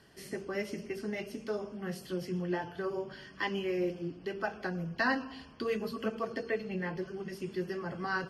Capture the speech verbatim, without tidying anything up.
Se puede decir que es un éxito nuestro simulacro a nivel departamental. Tuvimos un reporte preliminar de los municipios de Marmato,